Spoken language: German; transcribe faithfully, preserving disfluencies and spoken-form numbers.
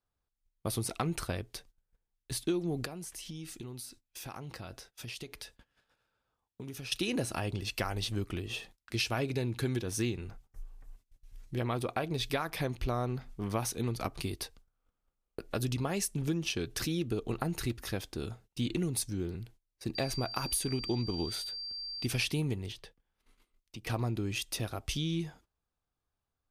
was uns antreibt, ist irgendwo ganz tief in uns verankert, versteckt. Und wir verstehen das eigentlich gar nicht wirklich, geschweige denn können wir das sehen. Wir haben also eigentlich gar keinen Plan, was in uns abgeht. Also die meisten Wünsche, Triebe und Antriebskräfte, die in uns wühlen, sind erstmal absolut unbewusst. Die verstehen wir nicht. Die kann man durch Therapie